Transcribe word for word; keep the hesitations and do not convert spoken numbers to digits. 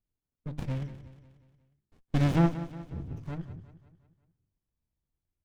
Ok. Et les gens? Ouais.